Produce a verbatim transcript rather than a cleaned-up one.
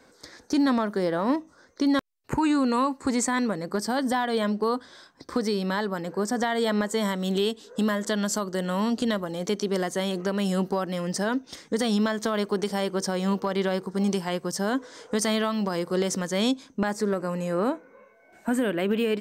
तीन नम्बरको हेरौँ तीन फुयुनो फुजिसान भनेको छ जाडोयामको फुजी हिमाल भनेको छ। जाडोयाममा चाहिँ हामीले हिमाल चढ्न सक्दैनौँ किनभने त्यति बेला चाहिँ एकदमै हिउँ पर्ने हुन्छ। यो चाहिँ हिमाल चढेको देखाएको छ, हिउँ परिरहेको पनि देखाएको छ। यो चाहिँ रङ भएकोले यसमा चाहिँ बाचु लगाउने हो। हजुरहरूलाई भिडियो